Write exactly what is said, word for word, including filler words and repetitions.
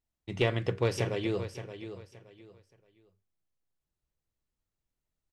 Definitivamente puede ser de ayuda.